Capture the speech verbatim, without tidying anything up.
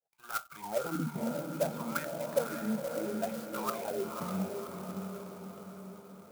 La primera licencia doméstica de la historia del cine.